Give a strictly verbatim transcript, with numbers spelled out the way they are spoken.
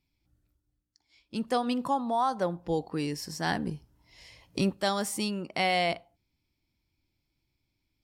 Então me incomoda um pouco isso, sabe? Então, assim, é...